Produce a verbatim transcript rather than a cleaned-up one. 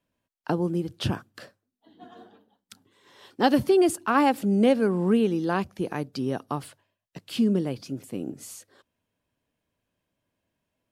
I will need a truck. Now, the thing is, I have never really liked the idea of accumulating things.